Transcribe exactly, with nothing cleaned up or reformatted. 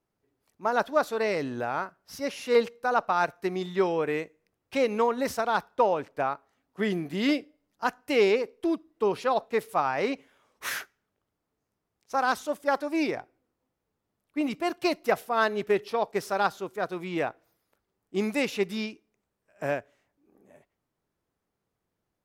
ma la tua sorella si è scelta la parte migliore, che non le sarà tolta, quindi a te tutto ciò che fai sarà soffiato via. Quindi perché ti affanni per ciò che sarà soffiato via, invece di eh,